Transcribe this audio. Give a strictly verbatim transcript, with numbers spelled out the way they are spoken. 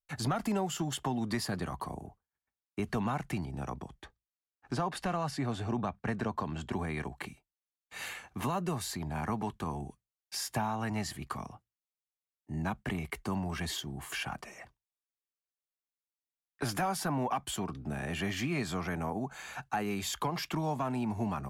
S Martinou sú spolu desať rokov. Je to Martinin robot. Zaobstarala si ho zhruba pred rokom z druhej ruky. Vlado si na robotov stále nezvykol. Napriek tomu, že sú všade. Zdá sa mu absurdné, že žije so ženou a jej skonštruovaným humanoidom.